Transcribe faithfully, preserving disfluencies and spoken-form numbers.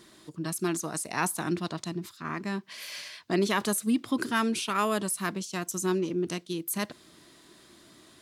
Und das mal so als erste Antwort auf deine Frage. Wenn ich auf das W E Programm schaue, das habe ich ja zusammen eben mit der G E Z